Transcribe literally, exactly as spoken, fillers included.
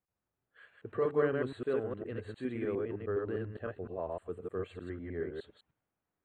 The program was filmed in a studio in Berlin Tempelhof for the first three years.